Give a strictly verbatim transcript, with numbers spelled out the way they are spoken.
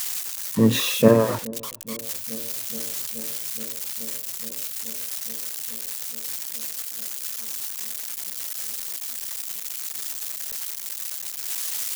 مش